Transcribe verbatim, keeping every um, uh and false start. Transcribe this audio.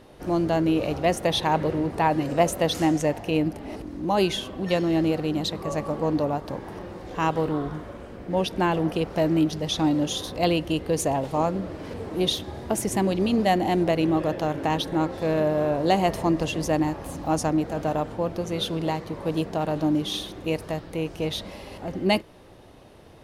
Mondani egy vesztes háború után, egy vesztes nemzetként. Ma is ugyanolyan érvényesek ezek a gondolatok. Háború most nálunk éppen nincs, de sajnos eléggé közel van. És azt hiszem, hogy minden emberi magatartásnak lehet fontos üzenet az, amit a darab hordoz, és úgy látjuk, hogy itt Aradon is értették. És